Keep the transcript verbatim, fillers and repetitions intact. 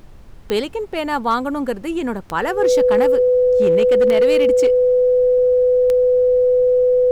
Pelican பேனா வாங்கணுங்கிறது என்னோட பல வருஷ கனவு. இன்னைக்கு அது நிறைவேறிடுச்சு.